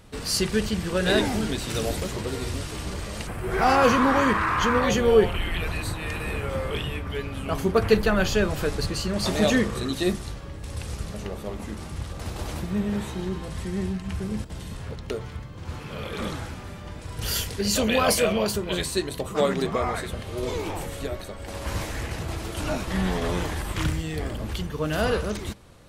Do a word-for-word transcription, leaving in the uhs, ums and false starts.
Ces petites grenades. Oui, mais s'ils avancent pas, je peux pas les définir. Ah, j'ai mouru, j'ai mouru, j'ai mouru. Alors faut pas que quelqu'un m'achève en fait, parce que sinon c'est ah, foutu. C'est niqué. Ah, je vais leur faire le cul. Vas-y, sauve-moi, sauve-moi, sauve-moi. J'essaie, mais cet enfoiré voulait pas avancer, ils sont trop fiacs ça. En petite grenade, hop.